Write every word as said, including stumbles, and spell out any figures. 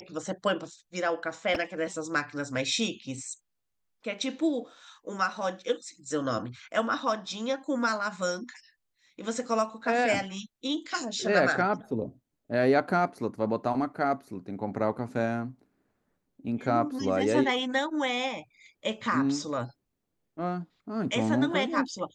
que você põe pra virar o café naquelas máquinas mais chiques, que é tipo uma rodinha, eu não sei dizer o nome, é uma rodinha com uma alavanca e você coloca o café É, ali e encaixa é na a máquina. cápsula. É aí a cápsula, tu vai botar uma cápsula, tem que comprar o café em Mas cápsula. E essa aí, daí não é, é hum, cápsula. ah, ah, então eu Essa não não é conheço. cápsula.